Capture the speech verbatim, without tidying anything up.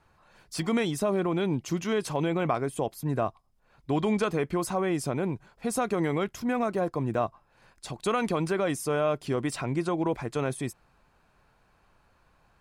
지금의 이사회로는 주주의 전횡을 막을 수 없습니다. 노동자 대표 사회이사는 회사 경영을 투명하게 할 겁니다. 적절한 견제가 있어야 기업이 장기적으로 발전할 수 있습니다.